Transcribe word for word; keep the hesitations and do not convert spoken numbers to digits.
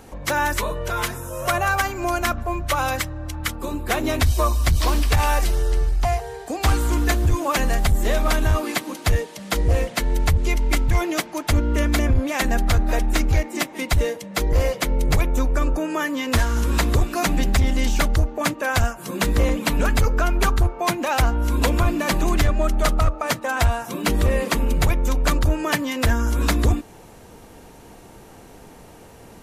Para vai mona pompas con caña en po contar como suta tuana se van a wikute kipitonyo kutute memiana pakatike tipite wetu kankumanyena ukapitili shokuponta notu kambyo kuponda komanda tulie moto papata wetu kankumanyena